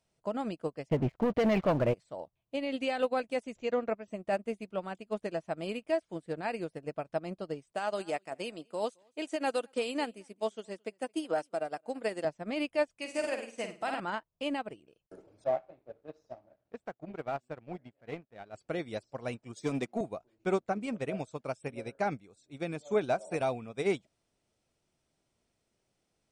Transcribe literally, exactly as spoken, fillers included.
económico que se discute en el Congreso. En el diálogo al que asistieron representantes diplomáticos de las Américas, funcionarios del Departamento de Estado y académicos, el senador Kaine anticipó sus expectativas para la Cumbre de las Américas que se realiza en Panamá en abril. Esta cumbre va a ser muy diferente a las previas por la inclusión de Cuba, pero también veremos otra serie de cambios, y Venezuela será uno de ellos.